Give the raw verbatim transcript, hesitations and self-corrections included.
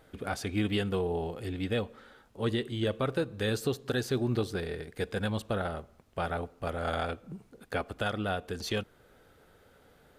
a seguir viendo el video. Oye, y aparte de estos tres segundos de, que tenemos para, para, para captar la atención,